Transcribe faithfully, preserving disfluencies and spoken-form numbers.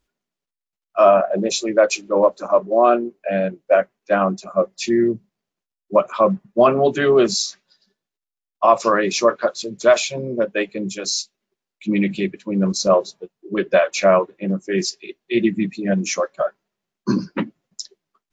Uh, initially, that should go up to hub one and back down to hub two. What hub one will do is offer a shortcut suggestion that they can just communicate between themselves with that child interface A D V P N shortcut.